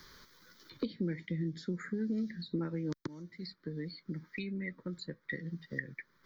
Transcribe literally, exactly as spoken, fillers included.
Ich möchte hinzufügen, dass Mario Montis Bericht noch viel mehr Konzepte enthält.